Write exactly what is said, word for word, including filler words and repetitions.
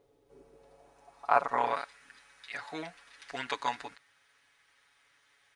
arroba yahoo punto com.